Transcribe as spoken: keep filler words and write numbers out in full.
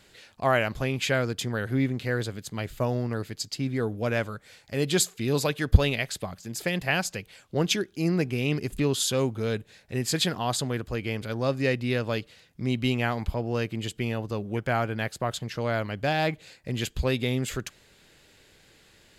all right, I'm playing Shadow of the Tomb Raider. Who even cares if it's my phone or if it's a T V or whatever? And it just feels like you're playing Xbox. And it's fantastic. Once you're in the game, it feels so good. And it's such an awesome way to play games. I love the idea of like me being out in public and just being able to whip out an Xbox controller out of my bag and just play games for